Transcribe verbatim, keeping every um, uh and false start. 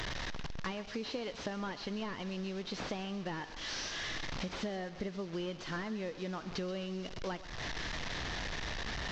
I appreciate it so much. And yeah, I mean, you were just saying that it's a bit of a weird time. You're, you're not doing like